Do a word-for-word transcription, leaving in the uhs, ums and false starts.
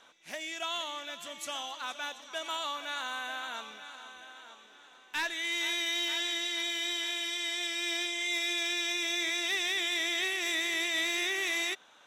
حیران تو تا ابد بمانم علی